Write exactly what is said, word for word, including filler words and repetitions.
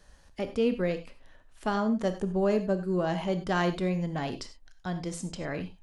at daybreak, found that the boy Bagua had died during the night on dysentery.